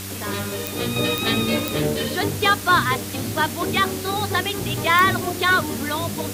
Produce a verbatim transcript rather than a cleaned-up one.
Je ne tiens pas à tout, pas beau garçon, ça m'est égal, rouquin ou blond pour